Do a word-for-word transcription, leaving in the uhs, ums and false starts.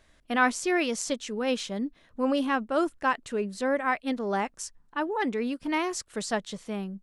In our serious situation, when we have both got to exert our intellects, I wonder you can ask for such a thing.